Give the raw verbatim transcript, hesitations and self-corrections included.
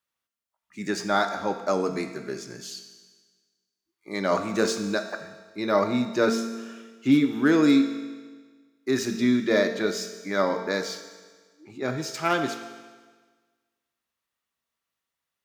He does not help elevate the business. You know, he does not, you know, he does, he really is a dude that just, you know, that's, you know, his time is